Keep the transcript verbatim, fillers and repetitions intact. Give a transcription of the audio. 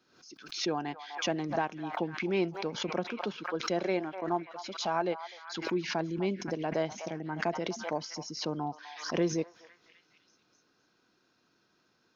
istituzione, cioè nel dargli compimento, soprattutto su quel terreno economico-sociale su cui i fallimenti della destra e le mancate risposte si sono rese